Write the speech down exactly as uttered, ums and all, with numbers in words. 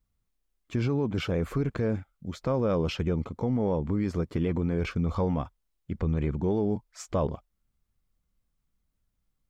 Тяжело дыша и фыркая, усталая лошаденка Комова вывезла телегу на вершину холма и, понурив голову, стала.